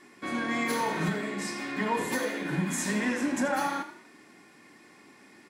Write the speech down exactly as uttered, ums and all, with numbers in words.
Your grace, your fragrance isn't dark.